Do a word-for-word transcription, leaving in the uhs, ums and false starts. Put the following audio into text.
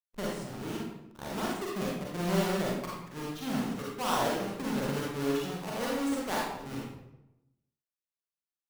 Personally, I must admit that the more an accurate genes required, the freedom of version always attracted me.